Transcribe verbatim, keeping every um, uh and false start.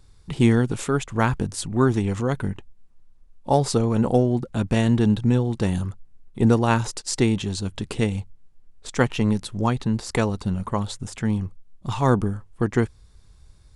Here the first rapids worthy of record. Also an old, abandoned mill dam, in the last stages of decay, stretching its whitened skeleton across the stream, a harbor for drift.